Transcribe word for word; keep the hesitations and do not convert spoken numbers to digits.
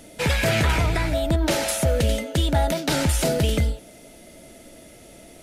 떨리는 목소리 이 맘엔 북소리